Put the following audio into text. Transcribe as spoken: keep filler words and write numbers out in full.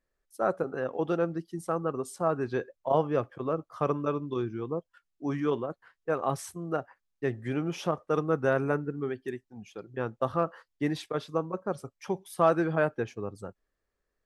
Zaten e, o dönemdeki insanlar da sadece av yapıyorlar, karınlarını doyuruyorlar, uyuyorlar. Yani aslında yani günümüz şartlarında değerlendirmemek gerektiğini düşünüyorum. Yani daha geniş bir açıdan bakarsak çok sade bir hayat yaşıyorlar zaten.